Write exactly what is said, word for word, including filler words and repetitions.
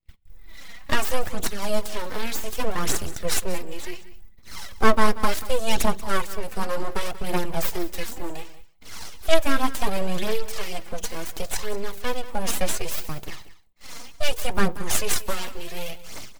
از این کوچه‌های کم ارزی که مارسیتوس نمیره. با بدبختی یه جا پارک میکنم و بعد میرم به سمت خونه. یه در که میریم ته کوچه‌ست که چند نفری پشتش ایستادن. یکی با گوشیش بر میره،